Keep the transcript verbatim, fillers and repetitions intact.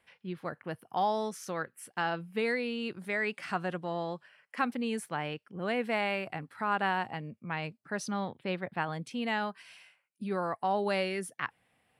You've worked with all sorts of very, very covetable companies like Loewe and Prada and my personal favorite, Valentino. You're always at